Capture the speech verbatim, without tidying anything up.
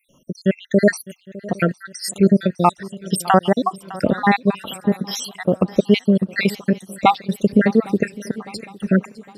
historię, odpowiedni placement każdej z tych nagród i